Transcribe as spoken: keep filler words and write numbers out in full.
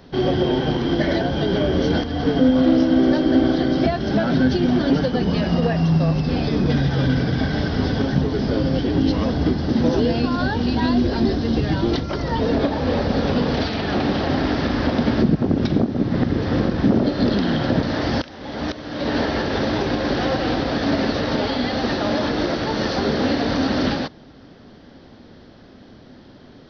Jak trzeba wcisnąć to takie kółeczko.